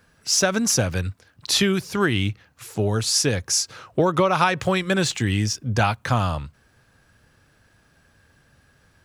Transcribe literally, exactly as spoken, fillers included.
seven seven two three four six or go to high point ministries dot com.